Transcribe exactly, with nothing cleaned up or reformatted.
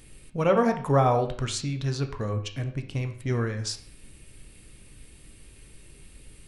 Whatever had growled perceived his approach and became furious.